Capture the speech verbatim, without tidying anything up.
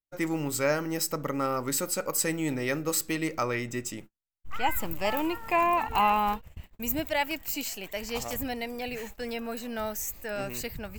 Muzea města Brna vysoce oceňují nejen dospělí, ale i děti. Já jsem Veronika a my jsme právě přišli, takže ještě Aha. jsme neměli úplně možnost mm-hmm. všechno